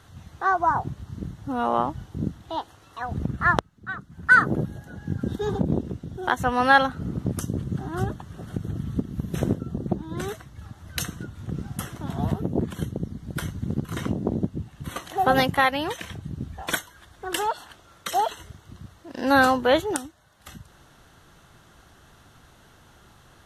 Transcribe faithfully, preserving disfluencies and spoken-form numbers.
Oh, wow. Oh, wow. Oh, oh, oh. Pasa mo na lang. Fazendo carinho? Não, beijo não.